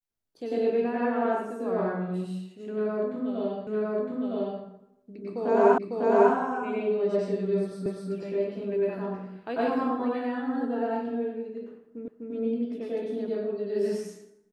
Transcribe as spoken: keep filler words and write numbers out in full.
Kelebekler Vadisi varmış. Şunu gördün mü? Gördün mü? Bir kola, bir kola neyle ulaşabiliyorsun? Trekking ve kamp. Ay kamp bana gelmez de belki böyle gidip minik trekking yapabiliriz.